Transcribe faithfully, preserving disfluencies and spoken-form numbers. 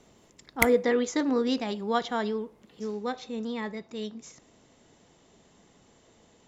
Or the recent movie that you watch or you you watch any other things